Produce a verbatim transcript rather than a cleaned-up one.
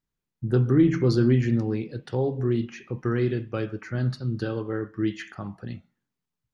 The bridge was originally a toll bridge operated by the Trenton Delaware Bridge Company.